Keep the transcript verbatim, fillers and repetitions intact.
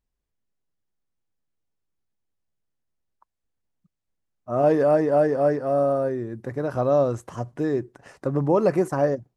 اي اي اي اي اي انت كده خلاص اتحطيت. طب بقول لك ايه صحيح،